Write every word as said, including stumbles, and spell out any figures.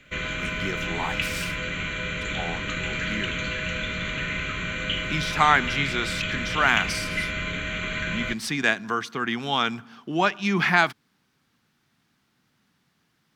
and give life to all who will hear. Each time Jesus contrasts, and you can see that in verse thirty-one, what you have